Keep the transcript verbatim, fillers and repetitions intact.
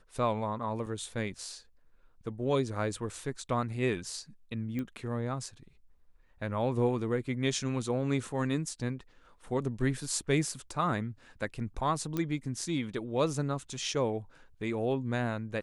fell on Oliver's face. The boy's eyes were fixed on his in mute curiosity, and although the recognition was only for an instant, for the briefest space of time that can possibly be conceived, it was enough to show the old man that